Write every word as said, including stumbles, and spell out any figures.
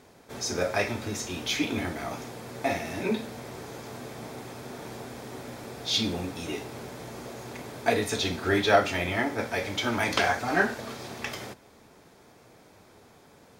so that I can place a treat in her mouth and she won't eat it. I did such a great job training her that I can turn my back on her